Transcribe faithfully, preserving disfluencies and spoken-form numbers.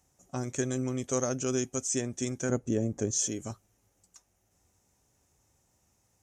anche nel monitoraggio dei pazienti in terapia intensiva.